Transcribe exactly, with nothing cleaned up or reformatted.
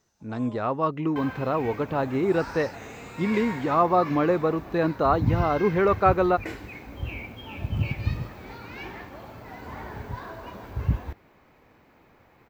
ನಂಗ್ ಯಾವಾಗ್ಲೂ ಒಂಥರ ಒಗಟಾಗೇ ಇರತ್ತೆ. ಇಲ್ಲಿ ಯಾವಾಗ್ ಮಳೆ ಬರುತ್ತೆ ಅಂತ ಯಾರೂ ಹೇಳೋಕ್ಕಾಗಲ್ಲ.